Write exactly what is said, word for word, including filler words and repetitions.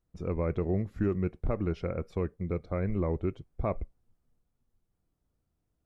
Die Erweiterung für mit Publisher erzeugten Dateien lautet pub.